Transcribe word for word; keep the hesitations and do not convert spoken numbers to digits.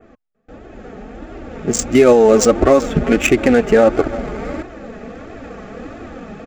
Сделала запрос, включи кинотеатр.